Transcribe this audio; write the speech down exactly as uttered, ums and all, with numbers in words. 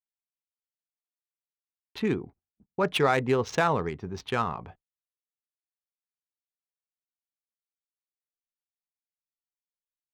Two. What's your ideal salary to this job?